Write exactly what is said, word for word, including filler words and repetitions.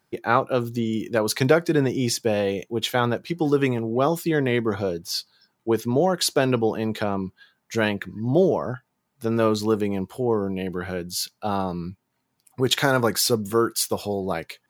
out of the that was conducted in the East Bay, which found that people living in wealthier neighborhoods with more expendable income drank more than those living in poorer neighborhoods, um, which kind of like subverts the whole like